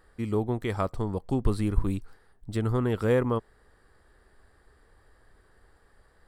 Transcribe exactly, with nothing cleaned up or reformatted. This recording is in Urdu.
لوگوں کے ہاتھوں وقوع پذیر ہوئی جنہوں نے غیر